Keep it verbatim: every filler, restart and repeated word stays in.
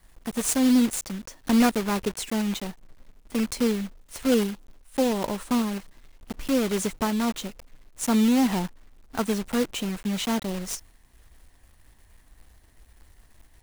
At the same instant another ragged stranger, then two, three, four or five, appeared as if by magic, some near her, others approaching from the shadows.